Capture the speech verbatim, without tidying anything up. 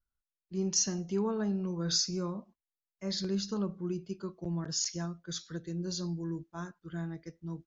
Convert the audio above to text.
L'incentiu a la innovació és l'eix de la política comercial que es pretén desenvolupar durant aquest nou període.